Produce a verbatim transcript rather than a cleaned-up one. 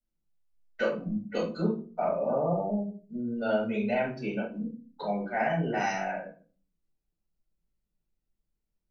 trộm trộm cướp ở ừm, ờ, miền Nam thì nó cũng còn khá là